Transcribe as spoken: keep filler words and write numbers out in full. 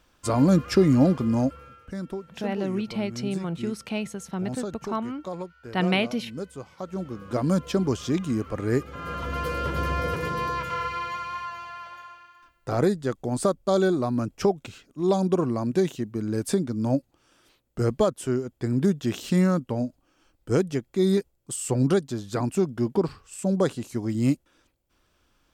aktuelle Retail-Themen und Use Cases vermittelt bekommen, dann melde dich. Darija konsa tale laman choki langdur lamde hibi leceng no beba chu tengdu ji hin dong be je ke songre ji jangchu gugur songba hi hyu yin